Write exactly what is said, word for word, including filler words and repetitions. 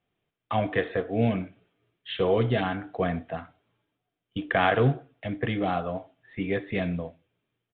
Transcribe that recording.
aunque según Shōyan cuenta, Hikaru en privado sigue siendo